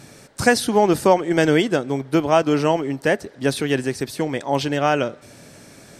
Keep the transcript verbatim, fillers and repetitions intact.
très souvent de forme humanoïde, donc deux bras, deux jambes, une tête. Bien sûr, il y a des exceptions, mais en général,